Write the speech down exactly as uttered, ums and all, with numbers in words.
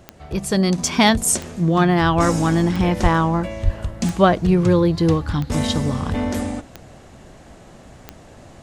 It's an intense one hour, one and a half hour, but you really do accomplish a lot.